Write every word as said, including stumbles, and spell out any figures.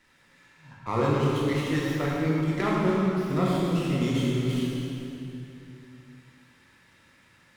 Ale no rzeczywiście jest takim gigantem znacznie silniejszym niż